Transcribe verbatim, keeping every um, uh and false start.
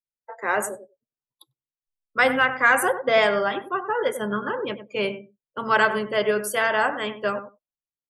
casa. Mas na casa dela, lá em Fortaleza, não na minha, porque eu morava no interior do Ceará, né? Então,